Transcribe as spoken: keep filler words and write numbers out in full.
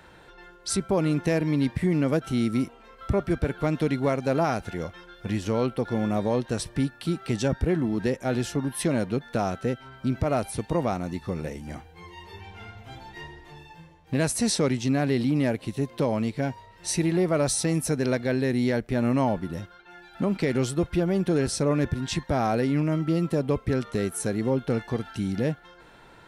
Si pone in termini più innovativi proprio per quanto riguarda l'atrio, risolto con una volta a spicchi che già prelude alle soluzioni adottate in Palazzo Provana di Collegno. Nella stessa originale linea architettonica si rileva l'assenza della galleria al piano nobile, nonché lo sdoppiamento del salone principale in un ambiente a doppia altezza rivolto al cortile,